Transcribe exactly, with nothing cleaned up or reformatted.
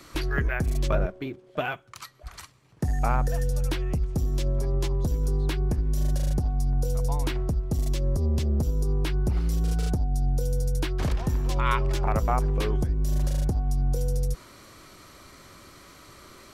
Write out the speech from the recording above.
Right back. Bada beep bop. Bop. Bada bop boop.